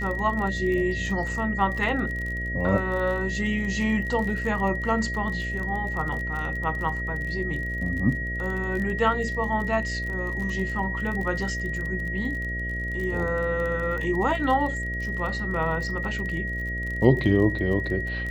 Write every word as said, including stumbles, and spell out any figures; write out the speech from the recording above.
savoir, moi j'ai, je suis en fin de vingtaine. Ouais. Euh, j'ai eu, j'ai eu le temps de faire euh, plein de sports différents. Enfin non, pas, pas plein, faut pas abuser, mais mm-hmm. euh, le dernier sport en date euh, où j'ai fait en club, on va dire, c'était du rugby. Et, euh, et ouais, non, je sais pas, ça m'a, ça m'a pas choqué. Ok, ok, ok.